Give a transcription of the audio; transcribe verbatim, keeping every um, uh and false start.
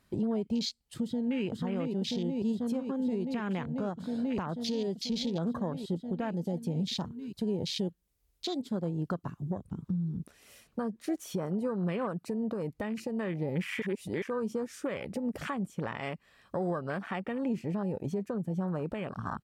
因为低出生率还有就是低结婚率这样两个，导致其实人口是不断的在减少，这个也是政策的一个把握吧。嗯，那之前就没有针对单身的人士收一些税，这么看起来我们还跟历史上有一些政策相违背了哈。